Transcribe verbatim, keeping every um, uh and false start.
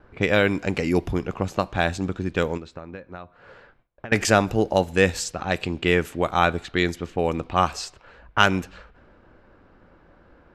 and, and get your point across to that person because they don't understand it. Now, an example of this that I can give where I've experienced before in the past, and